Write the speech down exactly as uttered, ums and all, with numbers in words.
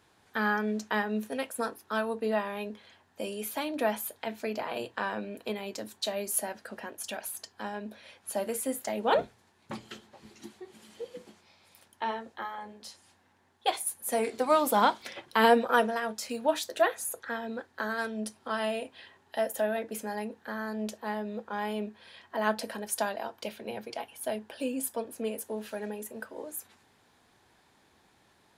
and um, for the next month I will be wearing the same dress every day um, in aid of Joe's Cervical Cancer Trust. Um, so this is day one, um, and yes, so the rules are um, I'm allowed to wash the dress um, and I, uh, so I won't be smelling, and um, I'm allowed to kind of style it up differently every day. So please sponsor me, it's all for an amazing cause.